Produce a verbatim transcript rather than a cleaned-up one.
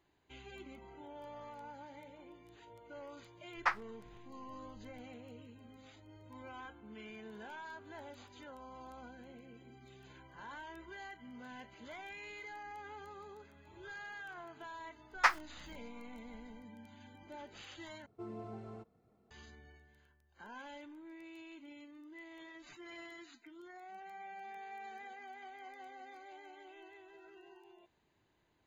Those April Fool days brought me loveless joys. I read my Plato, love I thought a sin, but still I'm reading Missus Glenn.